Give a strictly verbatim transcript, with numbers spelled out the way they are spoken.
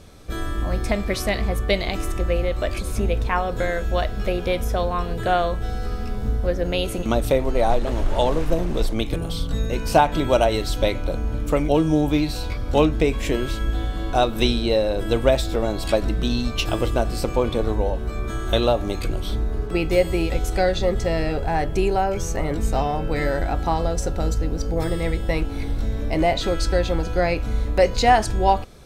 Only ten percent has been excavated, but to see the caliber of what they did so long ago was amazing. My favorite island of all of them was Mykonos. Exactly what I expected. From old movies, old pictures of the, uh, the restaurants by the beach, I was not disappointed at all. I love Mykonos. We did the excursion to uh, Delos and saw where Apollo supposedly was born and everything, and that short excursion was great. But just walking